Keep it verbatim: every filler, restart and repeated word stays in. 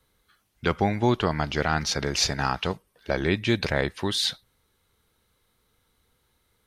Dopo un voto a maggioranza del Senato, la legge Dreyfus